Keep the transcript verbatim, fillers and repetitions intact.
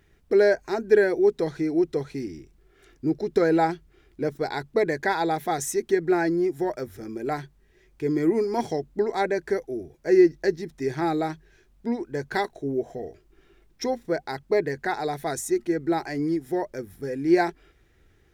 kple adre wotɔxɛ wotɔxɛ. Nukutɔe la, le ƒe akpe ɖeka alafa asieke blaenyi vɔ eve me la, Cameroon mexɔ kplu aɖeke o eye Egypte hã la, kplu ɖeka ko wòxɔ. Tso ƒe akpe ɖeka alafa asieke blaenyi vɔ evelia